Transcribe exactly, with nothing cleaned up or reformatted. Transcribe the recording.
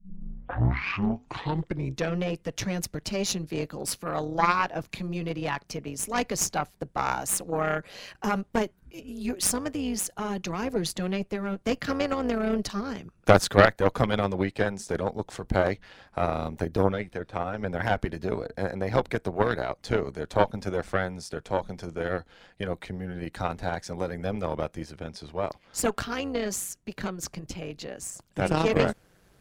company donate the transportation vehicles for a lot of community activities, like a Stuff the Bus, or um, but you, some of these uh, drivers donate their own. They come in on their own time. That's correct. They'll come in on the weekends. They don't look for pay. Um, they donate their time, and they're happy to do it. And they help get the word out too. They're talking to their friends. They're talking to their, you know, community contacts and letting them know about these events as well. So kindness becomes contagious. That's correct.